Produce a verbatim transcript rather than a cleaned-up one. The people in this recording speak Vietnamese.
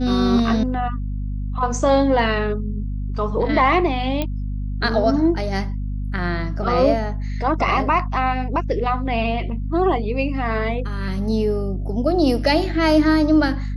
Ờ, anh Ừm, ờ, Hoàng Sơn là cầu thủ bóng à, đá nè. à Ừ, ủa à, dạ. À có vẻ ừ, à, có có cả vẻ bác à, bác Tự Long nè, đó là diễn viên hài. à, nhiều cũng có nhiều cái hay ha, nhưng mà